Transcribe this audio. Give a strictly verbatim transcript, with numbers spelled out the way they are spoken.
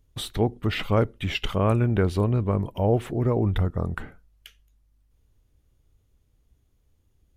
Der Ausdruck beschreibt die Strahlen der Sonne beim Auf- oder Untergang.